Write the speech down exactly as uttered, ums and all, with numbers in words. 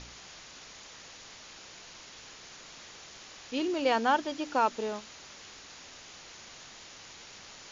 фильмы леонардо ди каприо